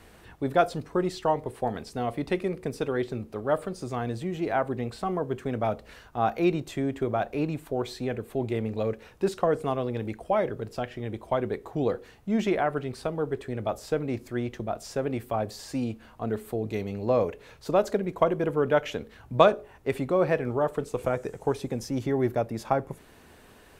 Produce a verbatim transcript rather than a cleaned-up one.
we've got some pretty strong performance. Now, if you take into consideration that the reference design is usually averaging somewhere between about uh, eighty-two to about eighty-four C under full gaming load, this card's not only going to be quieter, but it's actually going to be quite a bit cooler, usually averaging somewhere between about seventy-three to about seventy-five C under full gaming load. So that's going to be quite a bit of a reduction. But if you go ahead and reference the fact that, of course, you can see here we've got these high performance